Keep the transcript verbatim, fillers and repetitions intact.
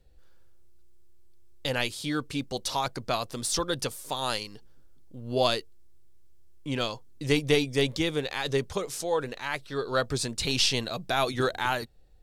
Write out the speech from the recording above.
and I hear people talk about them, sort of define what, you know, they, they, they give an, they put forward an accurate representation about your attitude